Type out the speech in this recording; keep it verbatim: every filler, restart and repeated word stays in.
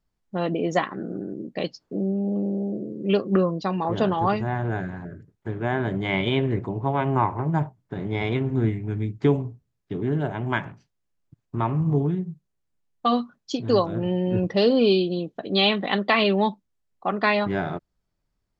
ờ, để giảm cái ừm, lượng đường trong máu cho Dạ, nó thực ấy. ra là thực ra là nhà em thì cũng không ăn ngọt lắm đâu, tại nhà em người người miền Trung, chủ yếu là ăn mặn, mắm muối. Ơ, chị tưởng Dạ, thế thì phải nhà em phải ăn cay đúng không? Có ăn cay không? dạ